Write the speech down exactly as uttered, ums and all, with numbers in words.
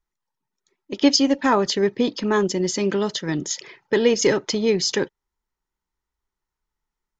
It gives you the power to repeat commands in a single utterance, but leaves it up to you structurally.